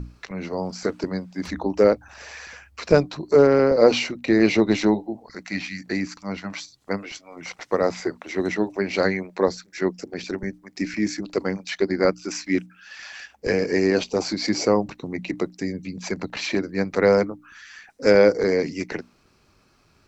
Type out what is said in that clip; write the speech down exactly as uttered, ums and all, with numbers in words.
que nos vão certamente dificultar. Portanto, uh, acho que é jogo a jogo, aqui é isso que nós vamos, vamos nos preparar sempre. Jogo a jogo, vem já em um próximo jogo também extremamente muito difícil, também um dos candidatos a subir é, é esta associação, porque é uma equipa que tem vindo sempre a crescer de ano para ano, uh, uh, e acredito